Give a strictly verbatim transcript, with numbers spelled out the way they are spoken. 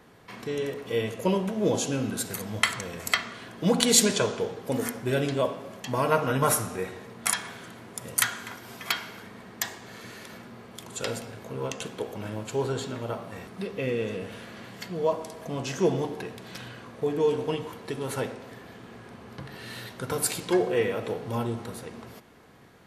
で、えー、この部分を締めるんですけども、えー、思いっきり締めちゃうと今度ベアリングが回らなくなりますので、えー、こちらですね、これはちょっとこの辺を調整しながら、えー、で、えー、今日はこの軸を持ってホイールを横に振ってください。ガタつきと、えー、あと周りをください。